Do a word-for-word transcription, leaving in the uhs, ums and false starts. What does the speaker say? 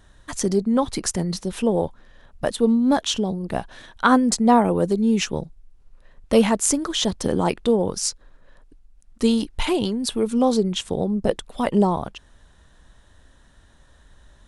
The ladder did not extend to the floor, but were much longer and narrower than usual. They had single shutter-like doors. The panes were of lozenge form, but quite large.